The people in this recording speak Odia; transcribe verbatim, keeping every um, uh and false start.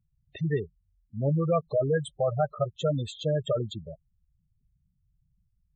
ଏଥିରେ ମନୁର କଲେଜ ପଢ଼ା ଖର୍ଚ୍ଚ ନିଶ୍ଚୟ ଚଳିଯିବ।